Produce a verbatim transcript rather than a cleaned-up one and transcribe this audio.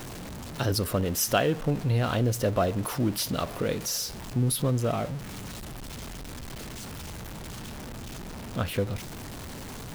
Also von den Style-Punkten her eines der beiden coolsten Upgrades, muss man sagen. Ach, ich höre gerade